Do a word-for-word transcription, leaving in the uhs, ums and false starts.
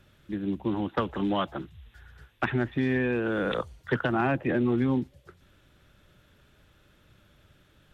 لازم يكون هو صوت المواطن. احنا في في قناعاتي انه اليوم